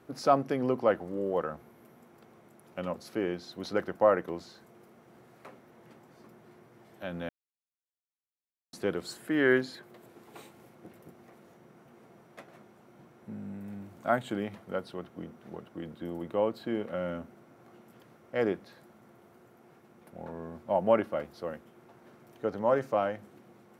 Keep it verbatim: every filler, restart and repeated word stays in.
If something look like water and not spheres with electric particles, and then instead of spheres, mm, actually that's what we what we do. We go to uh, edit or oh modify. Sorry, go to modify,